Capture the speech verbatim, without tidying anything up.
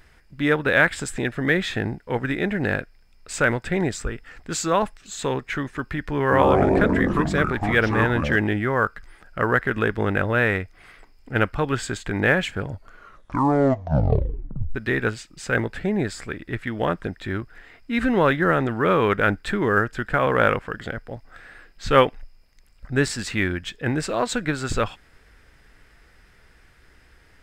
be able to access the information over the internet simultaneously. This is also true for people who are all over the country. For example, if you got a manager in New York, a record label in L A, and a publicist in Nashville, the data simultaneously if you want them to, even while you're on the road on tour through Colorado, for example. So this is huge, and this also gives us a